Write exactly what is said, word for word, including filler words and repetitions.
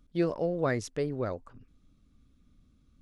You'll always be welcome.